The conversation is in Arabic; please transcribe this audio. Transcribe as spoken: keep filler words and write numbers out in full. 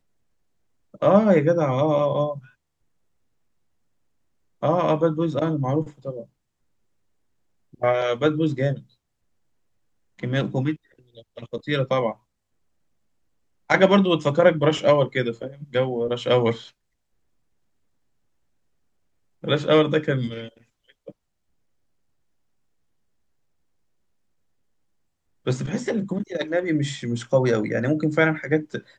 اه يا جدع، اه اه اه اه اه باد بويز، اه معروف طبعا. آه باد بويز جامد. كمية كوميديا خطيرة طبعا. حاجة برضو بتفكرك براش أور كده، فاهم جو راش أور. راش أور ده كان. بس بحس إن الكوميديا الأجنبي مش مش قوي أوي يعني، ممكن فعلا حاجات